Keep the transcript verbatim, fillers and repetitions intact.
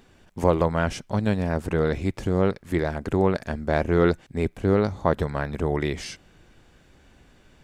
Vallomás anyanyelvről, hitről, világról, emberről, népről, hagyományról is.